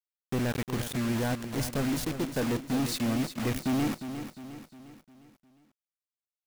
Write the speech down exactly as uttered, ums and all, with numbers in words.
de la recursividad establece que tal definición define